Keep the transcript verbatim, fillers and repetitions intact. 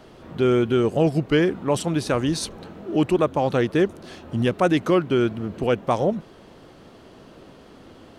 de, de regrouper l'ensemble des services autour de la parentalité. Il n'y a pas d'école de, de, pour être parent.